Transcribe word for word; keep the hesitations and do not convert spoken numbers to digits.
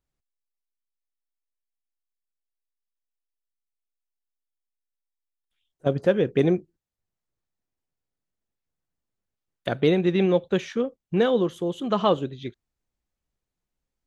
Tabii tabii. Benim ya benim dediğim nokta şu. Ne olursa olsun daha az ödeyeceksin.